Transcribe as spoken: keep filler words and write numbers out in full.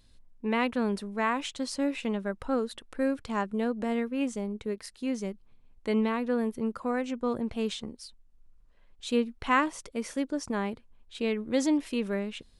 Magdalene's rash assertion of her post proved to have no better reason to excuse it than Magdalene's incorrigible impatience. She had passed a sleepless night, she had risen feverish,